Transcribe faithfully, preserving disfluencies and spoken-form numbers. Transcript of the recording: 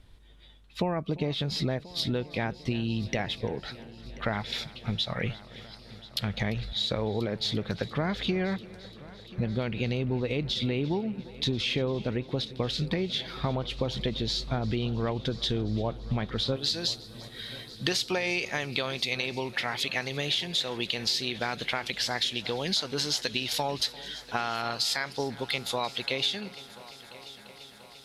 For applications, let's look at the dashboard graph. I'm sorry. Okay, so let's look at the graph here. I'm going to enable the edge label to show the request percentage, how much percentage is uh, being routed to what microservices. Display, I'm going to enable traffic animation so we can see where the traffic is actually going. So this is the default uh, sample book info application.